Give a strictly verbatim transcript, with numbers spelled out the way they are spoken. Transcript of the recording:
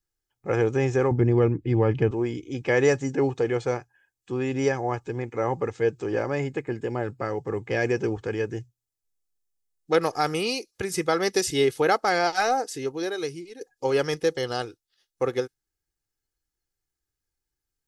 Para serte sincero, opino igual, igual que tú. ¿Y, y qué área a ti te gustaría? O sea, tú dirías, oh, este es mi trabajo perfecto. Ya me dijiste que el tema del pago, pero ¿qué área te gustaría a ti? Bueno, a mí principalmente si fuera pagada, si yo pudiera elegir, obviamente penal, porque el